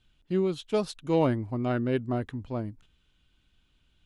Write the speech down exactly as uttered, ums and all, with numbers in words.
He was just going when I made my complaint.